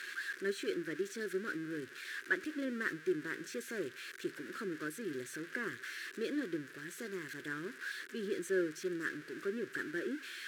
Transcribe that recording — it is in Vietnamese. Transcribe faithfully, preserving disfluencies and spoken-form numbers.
Nói chuyện và đi chơi với mọi người, bạn thích lên mạng tìm bạn chia sẻ thì cũng không có gì là xấu cả, miễn là đừng quá sa đà vào đó, vì hiện giờ trên mạng cũng có nhiều cạm bẫy.